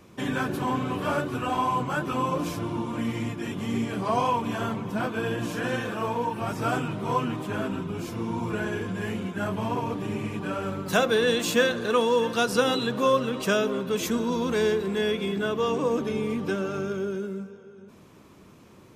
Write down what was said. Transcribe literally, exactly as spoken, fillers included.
لیلتون قدر آمد و شوریدگی هایم تب شعر و غزل گل کرد و شور نینوا دیدم. تب شعر و غزل گل کرد و شور نینوا دیدم.